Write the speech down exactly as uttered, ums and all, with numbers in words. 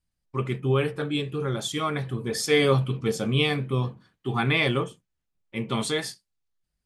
porque tú eres también tus relaciones, tus deseos, tus pensamientos, tus anhelos. Entonces,